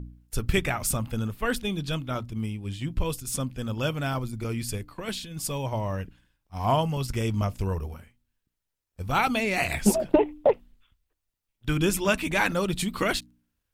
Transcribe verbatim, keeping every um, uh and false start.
to pick out something. And the first thing that jumped out to me was you posted something eleven hours ago. You said, crushing so hard, I almost gave my throat away. If I may ask, do this lucky guy know that you crushed?